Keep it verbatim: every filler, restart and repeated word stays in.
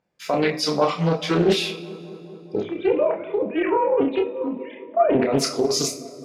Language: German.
Funny zu machen natürlich. 'N ganz großes